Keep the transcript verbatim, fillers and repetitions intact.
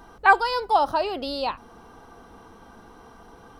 เราก็ยังโกรธเขาอยู่ดีอ่ะ